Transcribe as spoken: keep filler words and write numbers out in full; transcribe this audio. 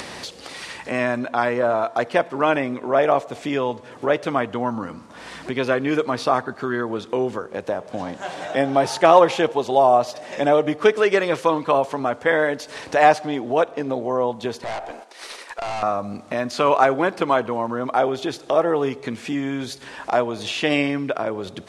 And I uh, I kept running right off the field, right to my dorm room, because I knew that my soccer career was over at that point, and my scholarship was lost, and I would be quickly getting a phone call from my parents to ask me what in the world just happened. Um, and so I went to my dorm room. I was just utterly confused. I was ashamed. I was depressed.